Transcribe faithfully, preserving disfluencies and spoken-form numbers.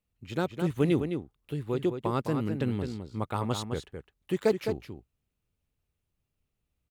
جناب، تُہۍ ؤنِو، تُہۍ وٲتِو پانژن منٹن منٛز مقامس پٮ۪ٹھ، تُہۍ کتہِ چھِوٕ؟